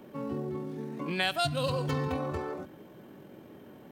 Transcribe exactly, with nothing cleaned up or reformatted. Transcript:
never know.